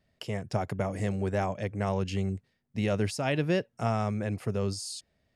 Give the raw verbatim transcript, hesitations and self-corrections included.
can't talk about him without acknowledging the other side of it. Um, and for those